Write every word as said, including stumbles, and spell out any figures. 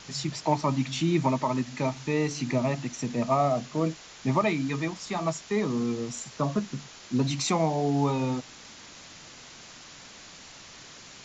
substances addictives, on a parlé de café, cigarettes, et cetera, alcool. Mais voilà, il y avait aussi un aspect, euh, c'était en fait l'addiction au, euh,